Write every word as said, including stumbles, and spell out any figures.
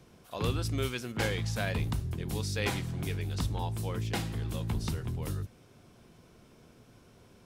Although this move isn't very exciting, it will save you from giving a small fortune to your local surfboard repair.